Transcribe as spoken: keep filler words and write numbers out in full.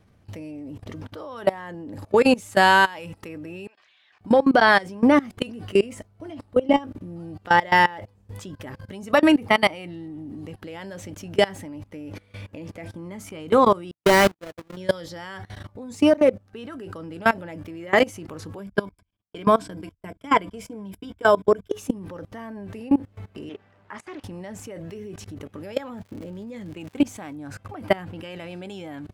este, instructora, jueza este, de Bomba Gymnastics, que es una escuela para chicas. Principalmente están el, desplegándose chicas en este en esta gimnasia aeróbica, que ha tenido ya un cierre, pero que continúa con actividades y, por supuesto, queremos destacar qué significa o por qué es importante eh, hacer gimnasia desde chiquito, porque veíamos de niñas de tres años. ¿Cómo estás, Micaela? Bienvenida.